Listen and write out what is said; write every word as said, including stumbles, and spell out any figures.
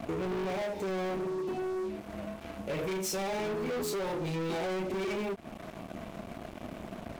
Even after every time you told me I'd be